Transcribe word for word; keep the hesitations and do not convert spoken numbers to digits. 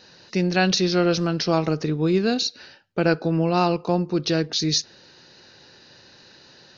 Tindran sis hores mensuals retribuïdes per acumular el còmput ja existent.